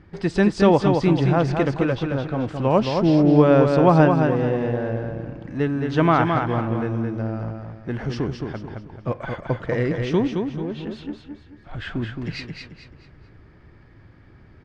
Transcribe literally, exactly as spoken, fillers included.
فيفتي سنت سوى خمسين جهاز كده كلها شكلها كاموفلاج وسواها للجماعة حقهم للحشود حقهم. اوكي حشود حشود